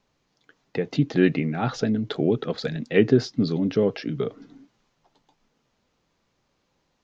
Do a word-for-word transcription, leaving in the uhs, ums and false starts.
Der Titel ging nach seinem Tod auf seinen ältesten Sohn George über.